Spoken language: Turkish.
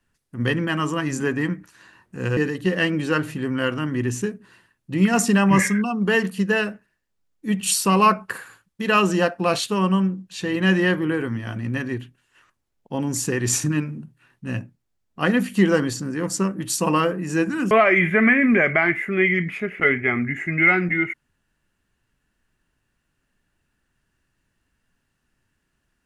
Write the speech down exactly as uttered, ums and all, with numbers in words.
Benim en azından izlediğim e, Türkiye'deki en güzel filmlerden birisi. Dünya sinemasından belki de Üç Salak biraz yaklaştı onun şeyine diyebilirim yani. Nedir? Onun serisinin ne? Aynı fikirde misiniz? Yoksa Üç Salak'ı izlediniz mi? Valla izlemedim de ben şununla ilgili bir şey söyleyeceğim. Düşündüren diyorsun.